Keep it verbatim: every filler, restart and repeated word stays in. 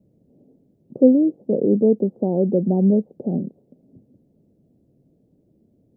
Police were able to foil the bomber's plans.